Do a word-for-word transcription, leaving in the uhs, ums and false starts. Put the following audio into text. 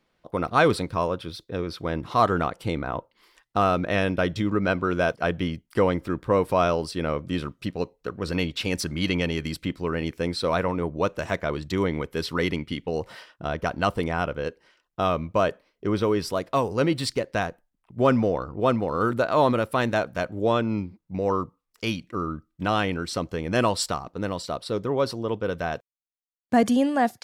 when I was in college, it was, it was when Hot or Not came out. Um, and I do remember that I'd be going through profiles, you know, these are people, there wasn't any chance of meeting any of these people or anything. So I don't know what the heck I was doing with this, rating people. I uh, got nothing out of it. Um, but it was always like, oh, let me just get that one more, one more, or the, oh, I'm going to find that, that one more eight or nine or something, and then I'll stop, and then I'll stop. So there was a little bit of that. Badin left